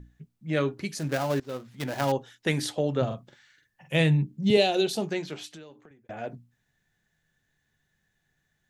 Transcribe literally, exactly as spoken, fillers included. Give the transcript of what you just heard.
you know, peaks and valleys of, you know, how things hold up. And yeah, there's some things that are still pretty bad.